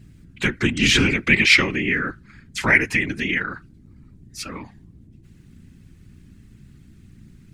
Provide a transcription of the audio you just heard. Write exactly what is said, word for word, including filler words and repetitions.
They're big, usually their biggest show of the year. It's right at the end of the year. So